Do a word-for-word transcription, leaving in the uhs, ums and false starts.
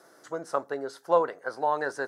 when something is floating, as long as it